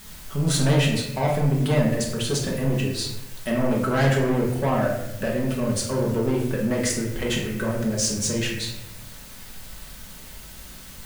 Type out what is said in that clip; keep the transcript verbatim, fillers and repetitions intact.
Hallucinations often begin as persistent images and only gradually acquire that influence over belief that makes the patient regard them as sensations.